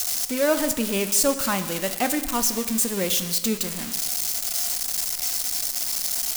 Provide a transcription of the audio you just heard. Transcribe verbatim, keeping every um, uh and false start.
The Earl has behaved so kindly that every possible consideration is due to him.